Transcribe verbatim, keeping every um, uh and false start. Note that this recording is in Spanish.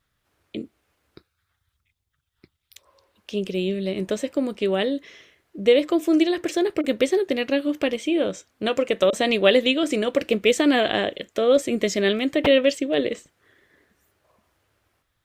Qué increíble. Entonces como que igual debes confundir a las personas porque empiezan a tener rasgos parecidos. No porque todos sean iguales, digo, sino porque empiezan a, a todos intencionalmente a querer verse iguales.